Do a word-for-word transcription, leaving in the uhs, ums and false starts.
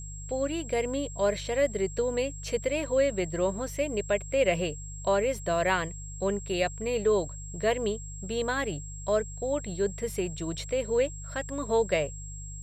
पूरी गर्मी और शरद ऋतु में छितरे हुए विद्रोहों से निपटते रहे, और इस दौरान, उनके अपने लोग, गर्मी, बीमारी, और कूट युद्ध से जूझते हुए ख़त्म हो गए.